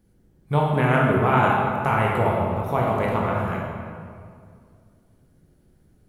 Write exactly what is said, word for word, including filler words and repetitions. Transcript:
นอกน้ำหรือว่าตายก่อนแล้วค่อยเอาไปทำอาหาร